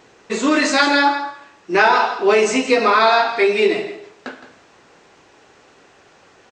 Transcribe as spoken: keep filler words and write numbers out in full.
Vizuri sana na waizike mahala pengine.